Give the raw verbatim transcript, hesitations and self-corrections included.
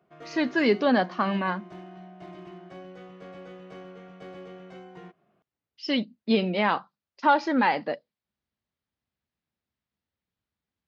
是自己炖的汤吗？是饮料，超市买的。